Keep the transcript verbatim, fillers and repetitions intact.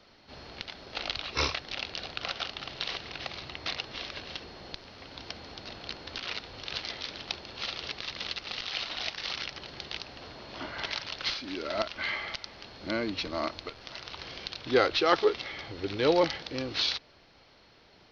See that? No, you cannot, but you got chocolate, vanilla, and